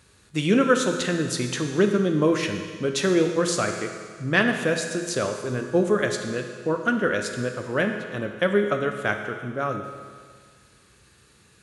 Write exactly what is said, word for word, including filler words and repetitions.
The universal tendency to rhythm and motion, material or psychic, manifests itself in an overestimate or underestimate of rent and of every other factor in value.